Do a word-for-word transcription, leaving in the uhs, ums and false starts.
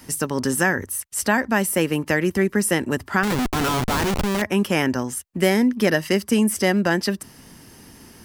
irresistible desserts. Start by saving thirty-three percent with Prime on all body care and candles. Then get a fifteen stem bunch of